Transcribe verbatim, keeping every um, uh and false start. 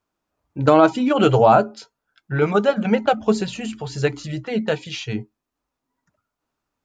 Dans la figure de droite, le modèle de métaprocessus pour ces activités est affiché.